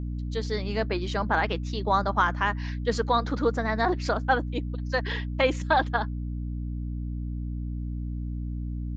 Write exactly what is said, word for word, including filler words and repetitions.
就是一个北极熊把它给剃光的话，它就是光秃秃站在那的时候，它的皮肤是黑色的。